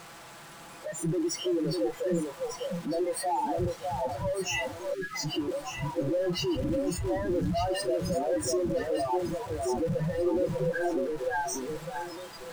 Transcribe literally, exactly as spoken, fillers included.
That's the biggest key in this whole thing. Number five, approach, execute. Guarantee, you stand with five steps, and let's see if the hang of it, get the hang of it, and have it go fast.